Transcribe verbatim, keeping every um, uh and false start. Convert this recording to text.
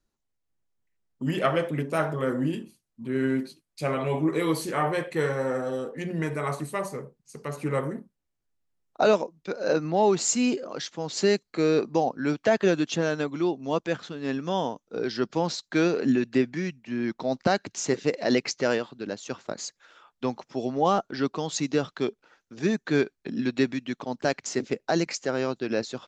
Oui, avec le tacle, oui, de Çalhanoğlu et aussi avec euh, une main dans la surface. C'est parce que tu l'as vu? Alors, p- euh, moi aussi, je pensais que, bon, le tacle de Çalhanoğlu, moi personnellement, euh, je pense que le début du contact s'est fait à l'extérieur de la surface. Donc, pour moi, je considère que, vu que le début du contact s'est fait à l'extérieur de la surface,